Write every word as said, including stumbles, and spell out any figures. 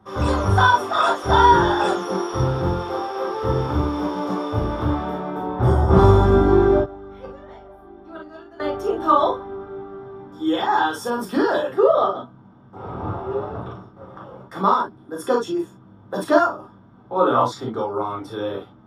nineteenth hole? Yeah, sounds good. Cool. Come on, let's go, Chief. Let's go. What else can go wrong today?